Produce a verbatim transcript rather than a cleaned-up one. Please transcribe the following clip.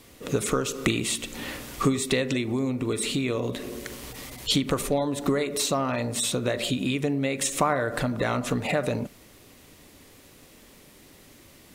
the first beast, whose deadly wound was healed. He performs great signs so that he even makes fire come down from heaven